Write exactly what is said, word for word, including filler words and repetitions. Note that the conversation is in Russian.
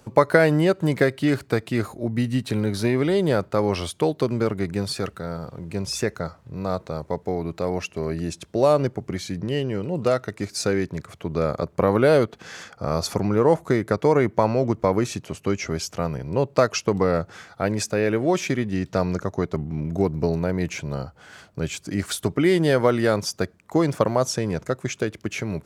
Пока нет никаких таких убедительных заявлений от того же Столтенберга, генсека, генсека НАТО, по поводу того, что есть планы по присоединению. Ну да, каких-то советников туда отправляют а, с формулировкой, которые помогут повысить устойчивость страны. Но так, чтобы они стояли в очереди, и там на какой-то год было намечено, значит, их вступление в альянс, такой информации нет. Как вы считаете, почему?